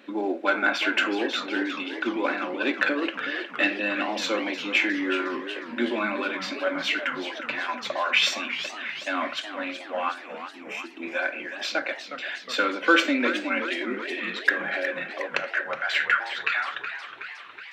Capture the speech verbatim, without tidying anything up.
Google Webmaster Tools through the Google Analytic code, and then also making sure your Google Analytics and Webmaster Tools accounts are synced. And I'll explain why you should do that here in a second. So the first thing that you want to do is go ahead and open up your Webmaster Tools account.